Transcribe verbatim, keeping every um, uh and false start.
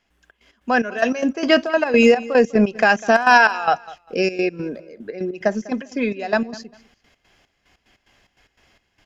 Bueno, realmente yo toda la vida, pues en mi casa, eh, en mi casa siempre se vivía la música.